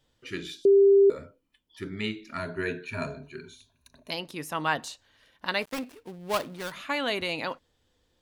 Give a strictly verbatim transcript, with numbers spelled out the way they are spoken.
to meet our great challenges. Thank you so much. And I think what you're highlighting,